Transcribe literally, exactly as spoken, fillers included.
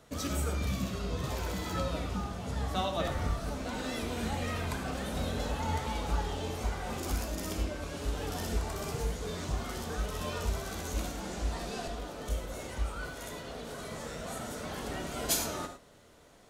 Çıksın. Sağ ol bana.